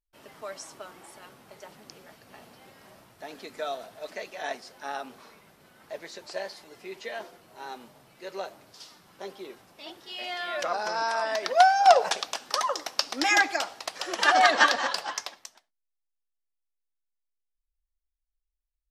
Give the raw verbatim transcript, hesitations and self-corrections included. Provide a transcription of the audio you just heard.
the course fun, so I definitely recommend. Thank you, Carla. Okay, guys, um, every success for the future. Um, good luck. Thank you. Thank you. Thank you. Bye. Woo! Woo! America!